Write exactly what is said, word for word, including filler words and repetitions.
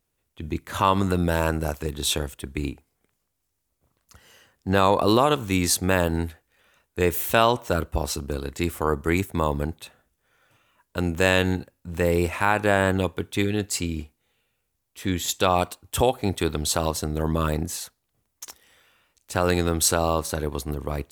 to become the man that they deserve to be. Now, a lot of these men, they felt that possibility for a brief moment, and then they had an opportunity to start talking to themselves in their minds, telling themselves that it wasn't the right